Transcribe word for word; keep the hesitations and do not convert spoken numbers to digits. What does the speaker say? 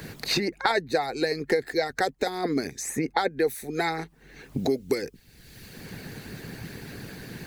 Tsi adza le ŋkekea katã me si aɖe fu na gogbe.